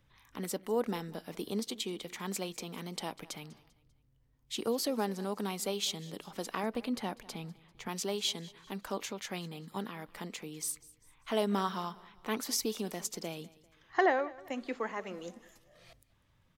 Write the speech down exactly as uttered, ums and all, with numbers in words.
and is a board member of the Institute of Translating and Interpreting. She also runs an organisation that offers Arabic interpreting, translation and cultural training on Arab countries. Hello Maha, thanks for speaking with us today. Hello, thank you for having me.